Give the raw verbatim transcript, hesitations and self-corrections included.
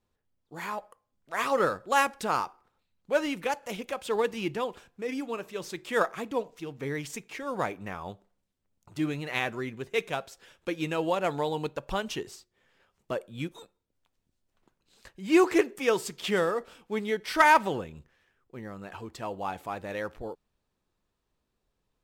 Route, router, laptop. Whether you've got the hiccups or whether you don't, maybe you want to feel secure. I don't feel very secure right now doing an ad read with hiccups, but you know what? I'm rolling with the punches. But you, you can feel secure when you're traveling, when you're on that hotel Wi-Fi, that airport